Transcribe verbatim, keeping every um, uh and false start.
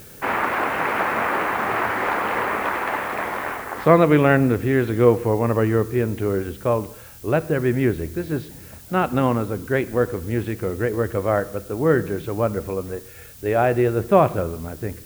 A song that we learned a few years ago for one of our European tours is called Let There Be Music. This is not known as a great work of music or a great work of art, but the words are so wonderful, and the, the idea, the thought of them, I think,